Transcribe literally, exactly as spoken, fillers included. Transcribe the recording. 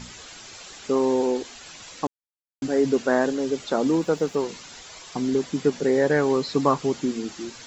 तो हम भाई दोपहर में जब चालू होता था तो हम लोग की जो प्रेयर है वो सुबह होती नहीं थी।